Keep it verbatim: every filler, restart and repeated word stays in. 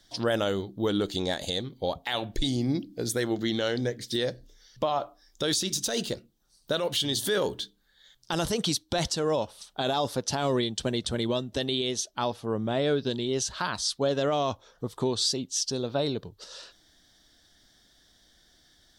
Renault were looking at him, or Alpine, as they will be known next year. But those seats are taken. That option is filled. And I think he's better off at AlphaTauri in twenty twenty-one than he is Alfa Romeo, than he is Haas, where there are, of course, seats still available.